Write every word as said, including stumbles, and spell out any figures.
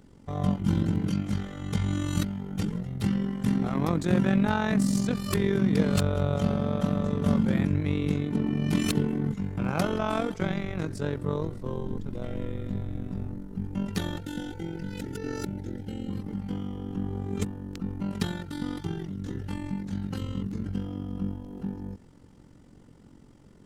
Won't it be nice to feel you loving me? And hello train, it's April Fool today.